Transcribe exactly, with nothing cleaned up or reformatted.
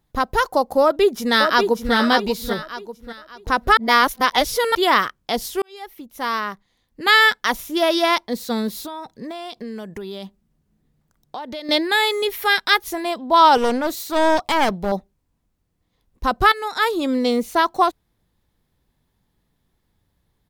Papa koko bi gyina agoprama bi so. Papa das da ehye dia esro ye fita na ase ye nsonson ne nnodoye. Ode ne nan nifa atene ball no so ebo. Papa no ahim ne nsa kɔ